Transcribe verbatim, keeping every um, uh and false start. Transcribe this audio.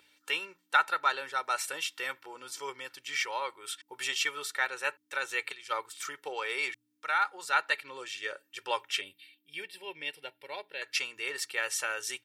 tem, tá trabalhando já há bastante tempo no desenvolvimento de jogos. O objetivo dos caras é trazer aqueles jogos triplo A para usar a tecnologia de blockchain. E o desenvolvimento da própria chain deles, que é essa Z